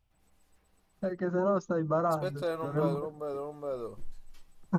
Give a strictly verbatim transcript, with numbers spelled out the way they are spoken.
Perché sennò stai barando. Aspetta, che non vedo, non vedo, non vedo.